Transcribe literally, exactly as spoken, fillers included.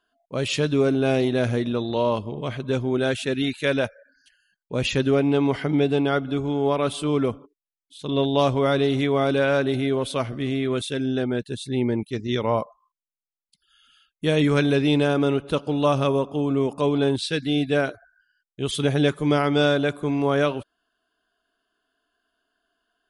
وأشهد أن لا إله إلا الله وحده لا شريك له، وأشهد أن محمدًا عبده ورسوله صلى الله عليه وعلى آله وصحبه وسلم تسليمًا كثيرا. يا أيها الذين آمنوا اتقوا الله وقولوا قولا سديدا يصلح لكم أعمالكم ويغفر